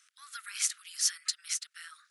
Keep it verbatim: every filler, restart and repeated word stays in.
All the rest will you send to Mister Bell?